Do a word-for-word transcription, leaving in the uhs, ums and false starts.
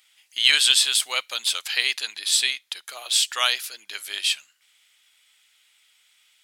He uses his weapons of hate and deceit to cause strife and division.